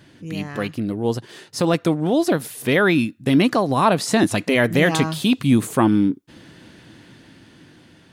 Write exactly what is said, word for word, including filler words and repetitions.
yeah. be breaking the rules. So like the rules are very, they make a lot of sense. Like they are there yeah. to keep you from